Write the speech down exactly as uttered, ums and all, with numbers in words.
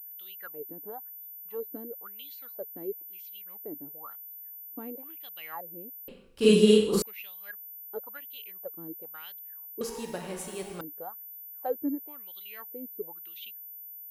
توئی کا بیٹا تھا جو سن انیس سو ستائیس عیسوی میں پیدا ہوا۔ فائنڈلی کا بیان ہے کہ یہ اس کو شوہر اکبر کے انتقال کے بعد اس کی بحیثیت ملکہ سلطنت مغلیہ سے سبکدوشی